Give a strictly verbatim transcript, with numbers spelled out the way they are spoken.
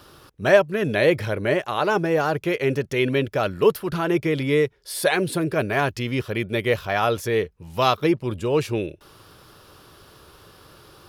میں اپنے نئے گھر میں اعلی معیار کے انٹرٹینمنٹ کا لطف اٹھانے کے لیے سیمسنگ کا نیا ٹی وی خریدنے کے خیال سے واقعی پرجوش ہوں۔